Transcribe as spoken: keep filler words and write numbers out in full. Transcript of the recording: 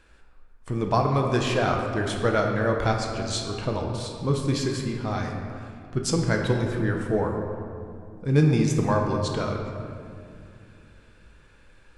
From the bottom of this shaft, there are spread out narrow passages or tunnels, mostly six feet high, but sometimes only three or four, and in these the marble is dug.